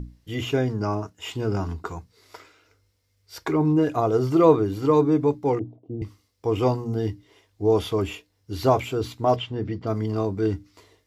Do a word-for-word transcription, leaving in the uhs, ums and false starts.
Dzisiaj na śniadanko. Skromny, ale zdrowy. Zdrowy, bo polski, porządny łosoś. Zawsze smaczny, witaminowy.